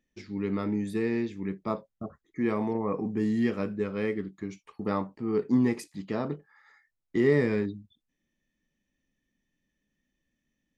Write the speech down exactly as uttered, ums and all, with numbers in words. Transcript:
Je voulais m'amuser, je voulais pas particulièrement, heu, obéir à des règles que je trouvais un peu inexplicables et heu